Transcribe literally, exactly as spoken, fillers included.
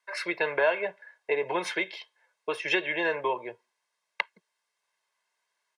Saxe-Wittenberg et les Brunswick au sujet du Lunenburg.